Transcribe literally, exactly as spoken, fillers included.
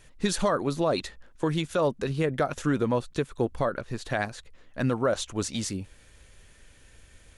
His heart was light, for he felt that he had got through the most difficult part of his task, and the rest was easy.